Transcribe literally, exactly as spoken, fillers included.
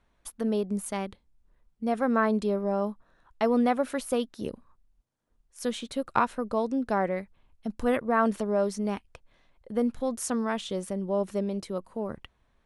The maiden said, "Never mind, dear roe, I will never forsake you." So she took off her golden garter and put it round the roe's neck, then pulled some rushes and wove them into a cord.